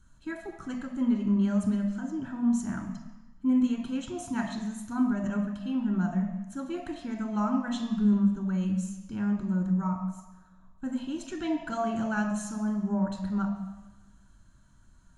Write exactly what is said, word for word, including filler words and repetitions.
Careful click of the knitting needles made a pleasant home sound, and in the occasional snatches of slumber that overcame her mother, Sylvia could hear the long rushing boom of the waves down below the rocks, for the Haysterbank gully allowed the sullen roar to come up.